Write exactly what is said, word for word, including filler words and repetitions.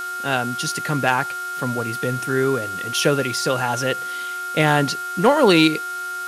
um, just to come back from what he's been through and, and show that he still has it. And normally